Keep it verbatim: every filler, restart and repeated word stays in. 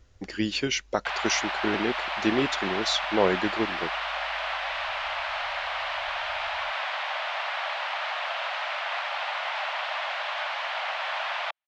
griechisch-baktrischen König Demetrios neu gegründet.